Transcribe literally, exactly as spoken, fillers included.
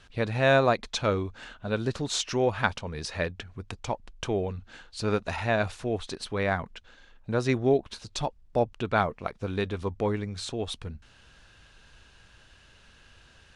He had hair like tow, and a little straw hat on his head, with the top torn, so that the hair forced its way out, and as he walked the top bobbed about like the lid of a boiling saucepan.